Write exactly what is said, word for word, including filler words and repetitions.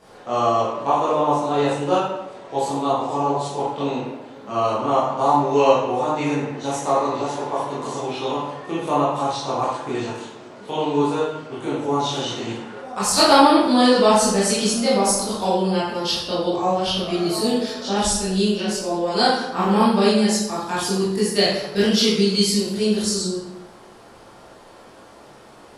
бағдарламасының аясында осы мына бұқаралық спорттың мына дамуы, оған деген жастардың, жас ұрпақтың қызығушылығы күн санап қарыштап артып келе жатыр. Соның өзі үлкен қуанышқа жетелейді. Асхат Аманов мұнайлы барысы бәсекесінде Бастықық ауылының атынан шықты. Ол алғашқы белдесуін жарыстың ең жас балуаны Арман Байниясовқа қарсы өткізді. Бірінші белдесуін қиындықсыз өтті.